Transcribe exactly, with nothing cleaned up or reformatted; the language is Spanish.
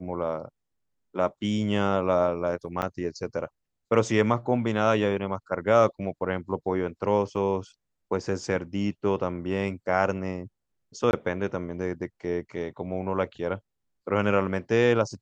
como la, la piña, la, la de tomate y etcétera. Pero si es más combinada, ya viene más cargada, como por ejemplo pollo en trozos, puede ser cerdito también, carne. Eso depende también de, de que, que cómo uno la quiera. Pero generalmente las